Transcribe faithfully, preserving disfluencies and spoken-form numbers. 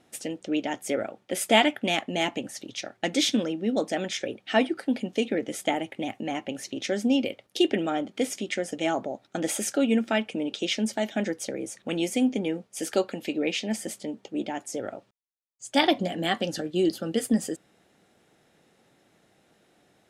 in three point zero, the Static N A T Mappings feature. Additionally, we will demonstrate how you can configure the Static N A T Mappings feature as needed. Keep in mind that this feature is available on the Cisco Unified Communications five hundred series when using the new Cisco Configuration Assistant three point zero. Static N A T mappings are used when businesses